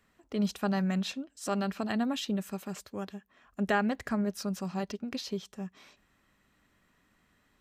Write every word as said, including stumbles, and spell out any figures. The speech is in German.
die nicht von einem Menschen, sondern von einer Maschine verfasst wurde. Und damit kommen wir zu unserer heutigen Geschichte.